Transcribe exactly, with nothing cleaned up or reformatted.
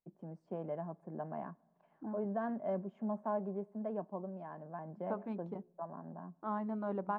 gittiğimiz şeyleri hatırlamaya. O Evet. yüzden e, bu şu masal gecesini de yapalım yani bence Tabii kısa bir ki. zamanda. Aynen öyle. Ben